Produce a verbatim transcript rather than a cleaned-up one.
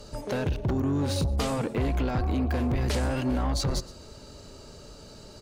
सत्तर पुरुष और एक लाख इक्यानवे हजार नौ सौ